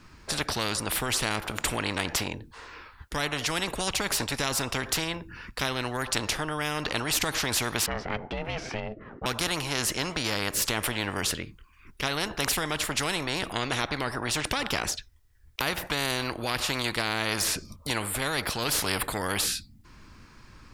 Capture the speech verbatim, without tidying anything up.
to close in the first half of twenty nineteen. Prior to joining Qualtrics in two thousand thirteen, Kylan worked in turnaround and restructuring services at D V C while getting his M B A at Stanford University. Kylan, thanks very much for joining me on the Happy Market Research Podcast. I've been watching you guys, you know, very closely, of course,